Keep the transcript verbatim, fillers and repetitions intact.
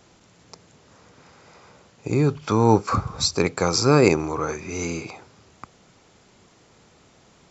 ютуб стрекоза и муравей